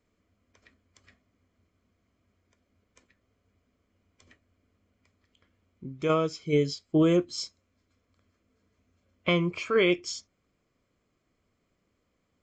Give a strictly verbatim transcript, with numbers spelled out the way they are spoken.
does his flips and tricks